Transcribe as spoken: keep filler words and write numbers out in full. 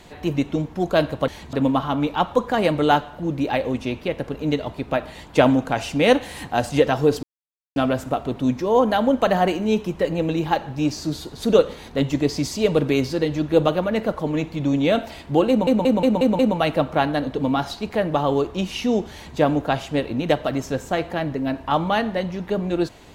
ditumpukan kepada memahami apakah yang berlaku di I O J K ataupun Indian Occupied Jammu Kashmir uh, sejak tahun seribu sembilan ratus empat puluh tujuh. Namun pada hari ini kita ingin melihat di sudut dan juga sisi yang berbeza dan juga bagaimanakah komuniti dunia boleh memainkan peranan untuk memastikan bahawa isu Jammu Kashmir ini dapat diselesaikan dengan aman dan juga menerus